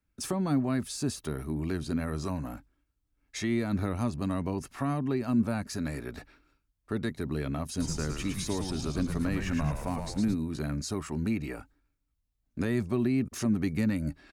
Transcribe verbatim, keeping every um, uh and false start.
It's from my wife's sister who lives in Arizona. She and her husband are both proudly unvaccinated, predictably enough since their chief sources of information are Fox News and social media. They've believed from the beginning